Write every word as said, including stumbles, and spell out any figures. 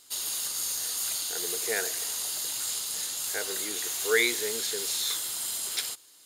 I'm a mechanic. Haven't used brazing since